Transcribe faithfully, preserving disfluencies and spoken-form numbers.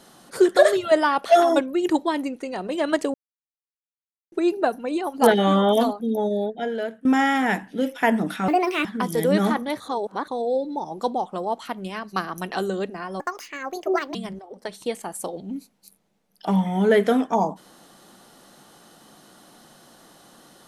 คือต้องมีเวลาพามันวิ่งทุกวันจริงๆอ่ะไม่งั้นมันจะวิ่งแบบไม่ยอมหเหรอลับไม่ยอมนอโอ้นalert มากด้วยพันธุ์ของเขาด้วยมั้งคะออาจจะด้วยพันธุ์ด้วยเขาว่าเขาหมอก็บอกแล้วว่าพันธุ์เนี้ยหมามัน alert นะเราต้องพาวิ่งทุกวันไม่งั้นน้องจะเครียดสะสมอ๋อเลยต้องออก